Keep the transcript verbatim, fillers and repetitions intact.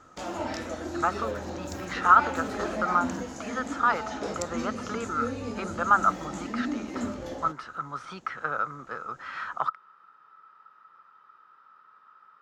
Weißt du, wie, wie schade das ist, wenn man diese Zeit, in der wir jetzt leben, eben wenn man auf Musik steht und äh, Musik äh, äh, auch